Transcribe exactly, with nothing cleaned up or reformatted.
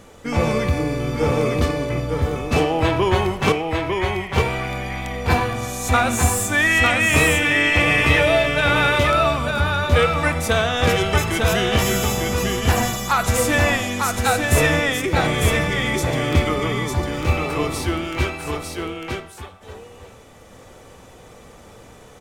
I see your love every time you look at me. I taste, I taste, I taste your love. 'Cause your lips, 'cause your lips.